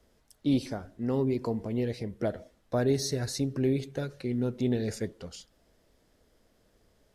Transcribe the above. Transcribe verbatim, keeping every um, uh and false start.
hija, novia y compañera ejemplar, parece a simple vista que no tiene defectos.